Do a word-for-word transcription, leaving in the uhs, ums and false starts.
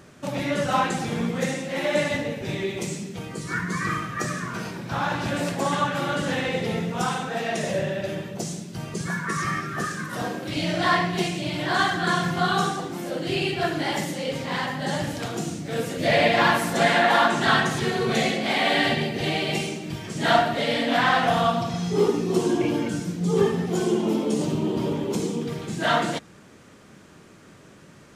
Feels like doing anything. I just wanna lay in my bed. Don't feel like picking up my phone, so leave a message at the tone. 'Cause today I swear I'm not doing anything, nothing at all. Ooh, ooh, ooh, ooh, nothing.